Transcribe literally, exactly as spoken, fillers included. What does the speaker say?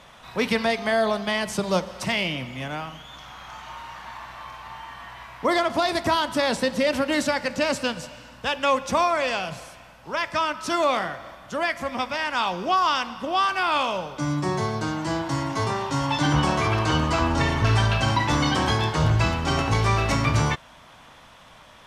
We can make Marilyn Manson look tame, you know? We're gonna play the contest, and to introduce our contestants, that notorious raconteur, direct from Havana, Juan Guano.